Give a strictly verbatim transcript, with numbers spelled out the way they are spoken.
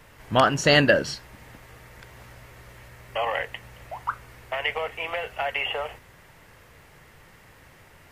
Martin Sanders. Alright. And you got email I D, sir?